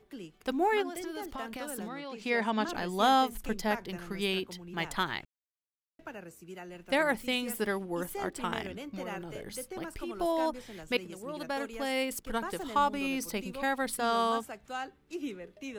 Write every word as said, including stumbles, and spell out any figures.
The more you listen to this podcast, the more you'll hear how much I love, protect, and create my time. There are things that are worth our time more than others, like people, making the world a better place, productive hobbies, taking care of ourselves.